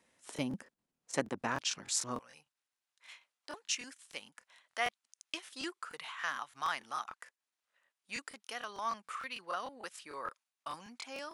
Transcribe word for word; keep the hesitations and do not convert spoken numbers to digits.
think, said the bachelor slowly, don't you think that if you could have my luck, you could get along pretty well with your own tail?